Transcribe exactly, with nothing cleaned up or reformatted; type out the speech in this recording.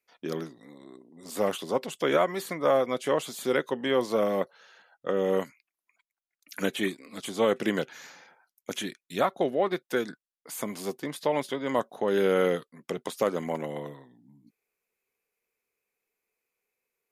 Jel, zašto? Zato što ja mislim da, znači ovo što si rekao bio za, uh, znači, znači za ovaj primjer, znači ja kao voditelj sam za tim stolom s ljudima koje, pretpostavljam ono,